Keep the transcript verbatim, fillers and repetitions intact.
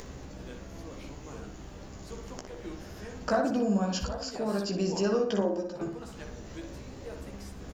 как думаешь как скоро тебе сделают робота